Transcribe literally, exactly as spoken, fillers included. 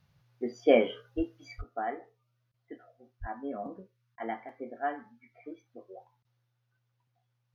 Le siège épiscopal se trouve à Meong, à la cathédrale du Christ-Roi.